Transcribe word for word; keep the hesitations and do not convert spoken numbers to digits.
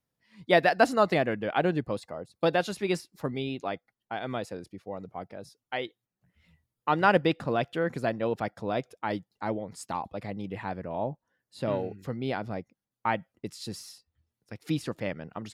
Yeah, that, that's another thing I don't do. I don't do postcards, but that's just because for me, like I, I might have said this before on the podcast. I I'm not a big collector because I know if I collect, I I won't stop. Like I need to have it all. So mm. for me, I'm like I it's just it's like feast or famine. I'm just